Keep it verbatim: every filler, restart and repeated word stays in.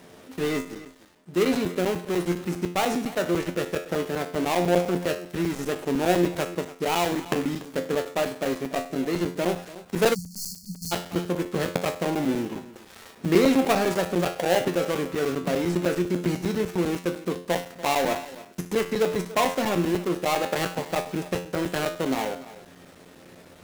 treze. Desde então, os principais indicadores de percepção internacional mostram que as crises econômica, social e política pelas quais o país vem passando desde então tiveram impacto sobre sua reputação no mundo. Mesmo com a realização da Copa e das Olimpíadas no país, o Brasil tem perdido a influência do seu soft power, que tinha sido a principal ferramenta usada para reforçar sua inserção internacional.